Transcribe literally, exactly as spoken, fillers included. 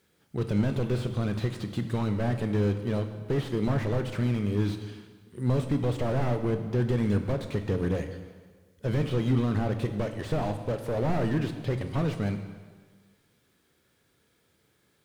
with the mental discipline it takes to keep going back into, you know, basically martial arts training is, most people start out with, they're getting their butts kicked every day. Eventually you learn how to kick butt yourself, but for a while you're just taking punishment.